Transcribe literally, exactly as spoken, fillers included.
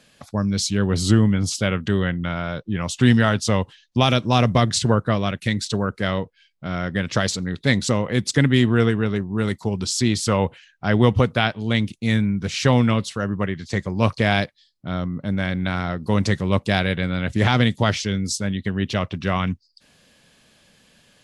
platform this year with Zoom instead of doing, uh, you know, StreamYard. So a lot of, lot of bugs to work out, a lot of kinks to work out. Uh, going to try some new things. So it's going to be really, really, really cool to see. So I will put that link in the show notes for everybody to take a look at, um, and then uh, go and take a look at it. And then if you have any questions, then you can reach out to John.